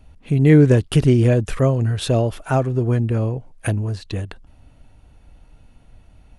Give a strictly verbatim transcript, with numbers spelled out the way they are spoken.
He knew that Kitty had thrown herself out of the window and was dead.